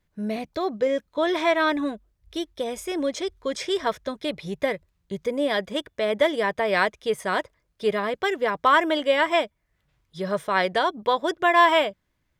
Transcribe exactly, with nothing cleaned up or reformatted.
मैं तो बिलकुल हैरान हूँ कि कैसे मुझे कुछ ही हफ्तों के भीतर इतने अधिक पैदल यातायात के साथ किराए पर व्यापार मिल गया है। यह फायदा बहुत बड़ा है।